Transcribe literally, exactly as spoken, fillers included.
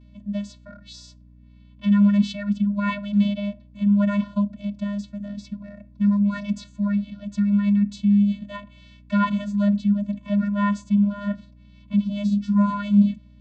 with this verse. And I want to share with you why we made it and what I hope it does for those who wear it. Number one, it's for you. It's a reminder to you that God has loved you with an everlasting love, and He is drawing you